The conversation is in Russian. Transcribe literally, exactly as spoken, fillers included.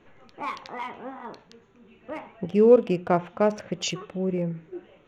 георгий кавказ хачапури